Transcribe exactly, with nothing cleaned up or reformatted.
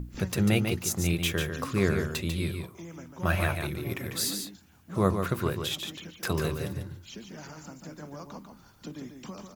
but to make its nature clearer to you, my happy readers, who are privileged to live in.